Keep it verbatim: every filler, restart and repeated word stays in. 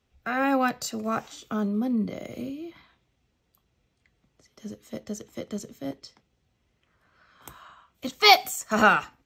I want to watch on Monday. Does it fit? Does it fit? Does it fit? It fits! Haha!